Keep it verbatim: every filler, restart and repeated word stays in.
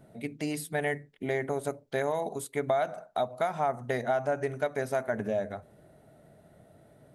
कि तीस minute late हो सकते हो, उसके बाद आपका हाफ डे, आधा दिन का पैसा कट जाएगा।